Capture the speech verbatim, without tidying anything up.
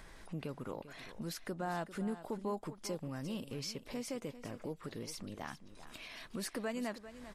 공격으로 모스크바 브누코보 국제공항이 일시 폐쇄됐다고 보도했습니다. 모스크바는, 앞,